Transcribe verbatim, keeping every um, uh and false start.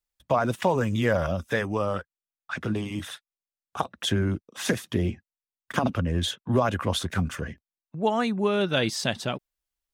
By the following year, there were, I believe, up to fifty companies right across the country. Why were they set up?